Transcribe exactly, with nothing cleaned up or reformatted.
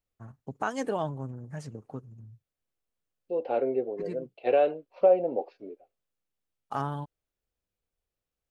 아, 뭐 빵에 들어간 거는 사실 먹거든요. 또 다른 게 그리고, 뭐냐면 계란 후라이는 먹습니다. 아,